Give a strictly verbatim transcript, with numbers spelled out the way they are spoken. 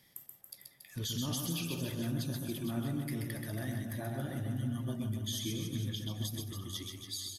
Els nostres governants afirmaven que el català entrava en una nova dimensió en les noves tecnologies.